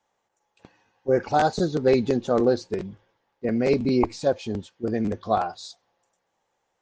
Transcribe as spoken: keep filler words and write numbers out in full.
Where classes of agents are listed, there may be exceptions within the class.